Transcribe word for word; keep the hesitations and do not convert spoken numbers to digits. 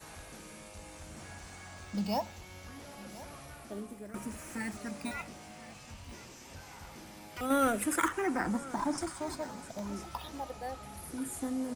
Bigger? اه شوف احمر بقى، بس بحس الشاشة الاحمر ده فيه سن